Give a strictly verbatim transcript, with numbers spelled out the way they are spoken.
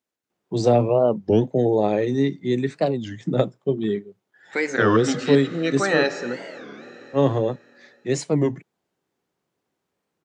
usava banco online e ele ficava indignado comigo. Pois é, Então hoje em esse dia foi ninguém esse foi conhece, né. aham. Esse foi meu pri